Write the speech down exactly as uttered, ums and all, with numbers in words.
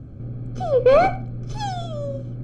记得。